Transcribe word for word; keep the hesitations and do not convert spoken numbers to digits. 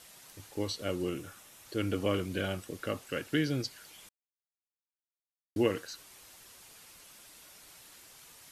Of course, I will turn the volume down for copyright reasons. It works.